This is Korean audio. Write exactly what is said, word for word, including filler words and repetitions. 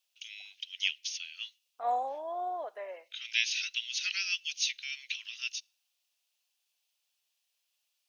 돈이 없어요. 어, 네. 그런데 사, 너무 사랑하고 지금 결혼하지